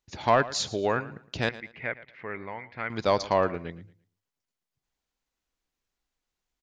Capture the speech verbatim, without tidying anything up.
hartshorn can be kept for a long time without hardening.